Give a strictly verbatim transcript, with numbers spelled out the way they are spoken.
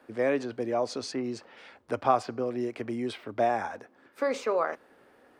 advantages, but he also sees the possibility it could be used for bad. For sure.